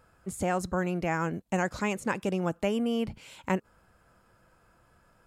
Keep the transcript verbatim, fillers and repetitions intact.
sales burning down and our clients not getting what they need. And